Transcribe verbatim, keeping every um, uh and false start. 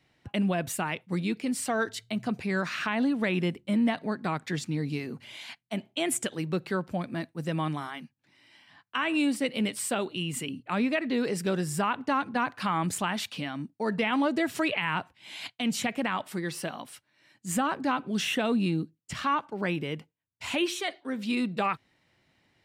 and website where you can search and compare highly rated in-network doctors near you and instantly book your appointment with them online. I use it and it's so easy. All you got to do is go to ZocDoc.com slash Kim or download their free app and check it out for yourself. ZocDoc will show you top-rated, patient-reviewed doctors